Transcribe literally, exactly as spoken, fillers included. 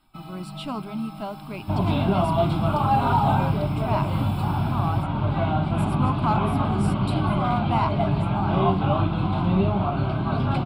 Over his children, he felt great tenderness when he put the track to the cause. Missus Wilcox was too far back in his life.